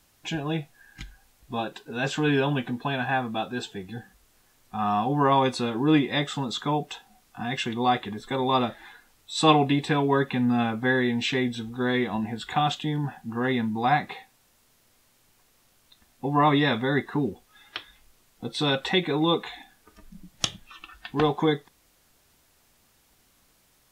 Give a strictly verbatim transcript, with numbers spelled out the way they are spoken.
unfortunately. But that's really the only complaint I have about this figure. Uh, overall, it's a really excellent sculpt. I actually like it. It's got a lot of subtle detail work in the varying shades of gray on his costume, gray and black. Overall, yeah, very cool. Let's uh, take a look real quick.